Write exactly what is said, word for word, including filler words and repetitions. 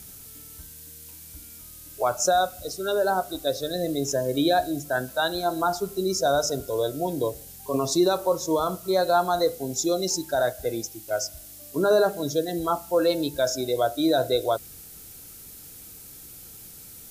WhatsApp es una de las aplicaciones de mensajería instantánea más utilizadas en todo el mundo, conocida por su amplia gama de funciones y características. Una de las funciones más polémicas y debatidas de WhatsApp